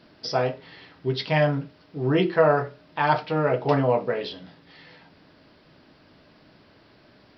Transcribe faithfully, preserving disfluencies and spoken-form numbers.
site, which can recur after a corneal abrasion.